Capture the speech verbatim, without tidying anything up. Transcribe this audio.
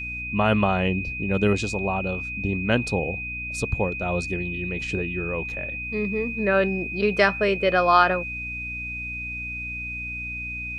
my mind, you know, there was just a lot of the mental support that I was giving you to make sure that you're okay. Mm-hmm. No, you definitely did a lot of